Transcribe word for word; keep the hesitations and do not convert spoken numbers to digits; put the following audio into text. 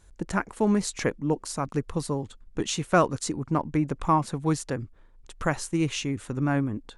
The tactful Miss Tripp looked sadly puzzled, but she felt that it would not be the part of wisdom to press the issue for the moment.